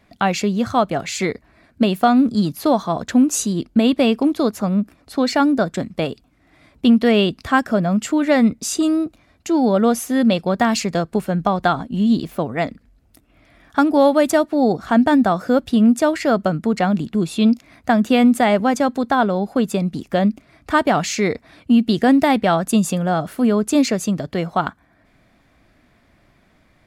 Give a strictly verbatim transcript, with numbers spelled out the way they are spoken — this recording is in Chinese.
二十一号表示，美方已做好重启美北工作层磋商的准备，并对他可能出任新驻俄罗斯美国大使的部分报道予以否认。韩国外交部韩半岛和平交涉本部长李杜勋当天在外交部大楼会见比根，他表示与比根代表进行了富有建设性的对话。